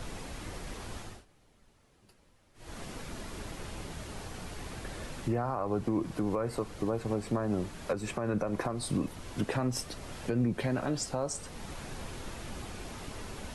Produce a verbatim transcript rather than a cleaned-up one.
Ja, aber du, du weißt doch, du weißt doch, was ich meine. Also ich meine, dann kannst du, du kannst, wenn du keine Angst hast,